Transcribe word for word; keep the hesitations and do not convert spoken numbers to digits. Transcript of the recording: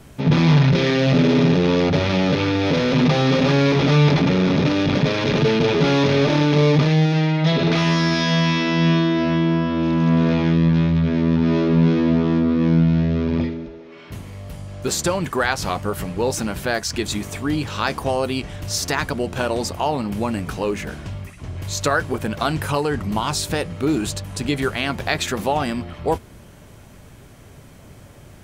The Stoned Grasshopper from Wilson Effects gives you three high-quality, stackable pedals all in one enclosure. Start with an uncolored MOSFET boost to give your amp extra volume, or